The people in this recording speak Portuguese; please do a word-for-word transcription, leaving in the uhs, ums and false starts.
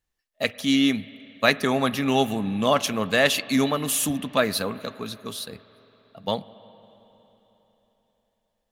É que vai ter uma de novo no norte e nordeste e uma no sul do país, é a única coisa que eu sei, tá bom?